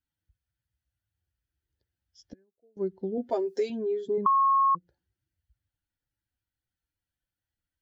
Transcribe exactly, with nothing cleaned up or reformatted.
стрелковый клуб антей нижний новгород